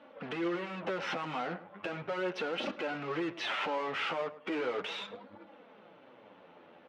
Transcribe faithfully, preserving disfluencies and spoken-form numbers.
During the summer, temperatures can reach for short periods.